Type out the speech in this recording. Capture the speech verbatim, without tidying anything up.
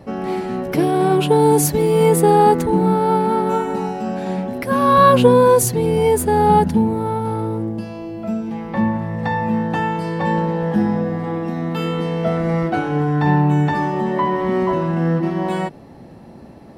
Car je suis à toi, car je suis à toi.